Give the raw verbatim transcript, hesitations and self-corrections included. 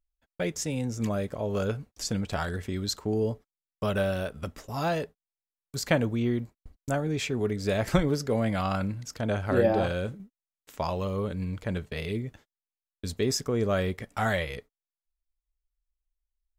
fight scenes and like all the cinematography was cool, but uh, the plot was kind of weird. Not really sure what exactly was going on. It's kind of hard yeah. to follow and kind of vague. It was basically like, all right,